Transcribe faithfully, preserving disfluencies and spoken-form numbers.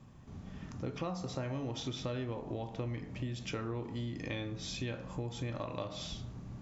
the class assignment was to study about Walter Makepeace Gerard Ee and Syed Hussein Alatas